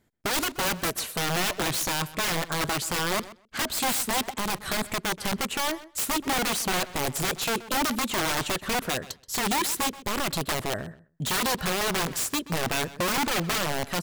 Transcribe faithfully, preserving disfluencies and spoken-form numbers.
or the bed that's firmer or softer on either side helps you sleep at a comfortable temperature. Sleep Number smart beds let you individualize your comfort, so you sleep better together. J D Power ranks Sleep Number number one